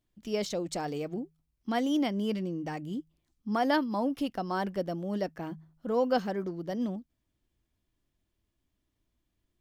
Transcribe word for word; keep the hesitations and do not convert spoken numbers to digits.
ವ್ಯಕ್ತಿಯ ಶೌಚಾಲಯವು, ಮಲೀನ ನೀರಿನಿಂದಾಗಿ ಮಲ-ಮೌಖಿಕ ಮಾರ್ಗದ ಮೂಲಕ ರೋಗ ಹರಡುವುದನ್ನು